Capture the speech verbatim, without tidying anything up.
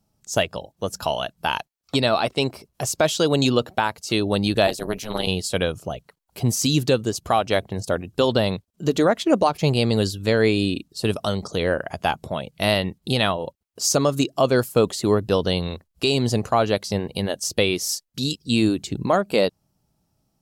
cycle, let's call it that. You know, I think especially when you look back to when you guys originally sort of like conceived of this project and started building, the direction of blockchain gaming was very sort of unclear at that point. And, you know, some of the other folks who were building games and projects in, in that space beat you to market.